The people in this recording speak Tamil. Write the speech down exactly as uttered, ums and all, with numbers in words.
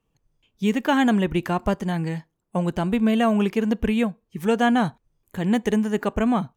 எதுக்காக நம்மளை இப்படி காப்பாத்துனாங்க? அவங்க தம்பி மேல அவங்களுக்கு இருந்த பிரியம் இவ்வளோதானா? கண்ணை திறந்ததுக்கு அப்புறமா